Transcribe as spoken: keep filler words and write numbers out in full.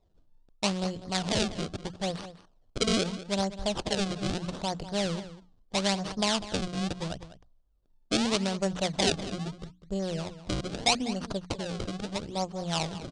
only my hose is because when I tested it beside the grave, I ran a small stream into it. In remembrance of that burial, studying this picture is lovely hours.